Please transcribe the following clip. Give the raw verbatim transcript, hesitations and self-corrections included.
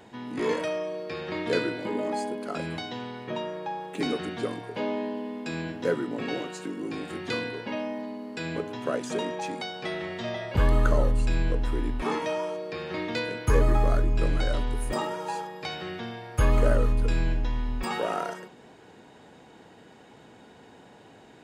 Yeah, everyone wants the title. King of the jungle. Everyone wants to rule the jungle. But the price ain't cheap. The costs are pretty big. And everybody don't have the funds. Character.